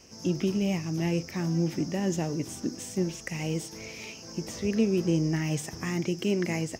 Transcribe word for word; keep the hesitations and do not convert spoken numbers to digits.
Ibile American movie. That's how it seems, guys. It's really really nice. And again, guys,